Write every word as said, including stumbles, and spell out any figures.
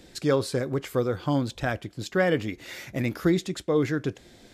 skill set, which further hones tactics and strategy. And increased exposure to